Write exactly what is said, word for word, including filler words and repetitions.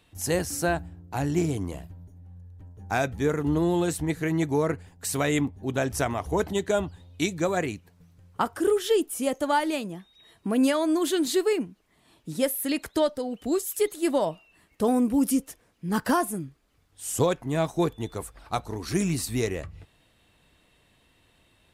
цесса оленя. Обернулась Михранегор к своим удальцам-охотникам и говорит: окружите этого оленя, мне он нужен живым. Если кто-то упустит его, то он будет наказан. Сотни охотников окружили зверя